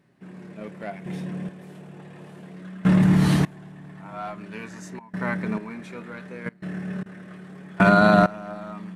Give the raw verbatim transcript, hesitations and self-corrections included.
No cracks. Um, there's a small crack in the windshield right there. Um,